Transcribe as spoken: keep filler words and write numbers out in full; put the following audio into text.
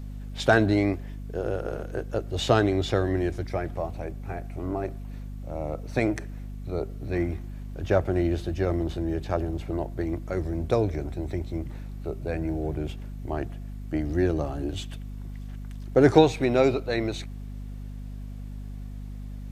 standing uh, at the signing ceremony of the Tripartite Pact, one might uh, think that the Japanese, the Germans and the Italians were not being overindulgent in thinking that their new orders might be realized. But of course we know that they mis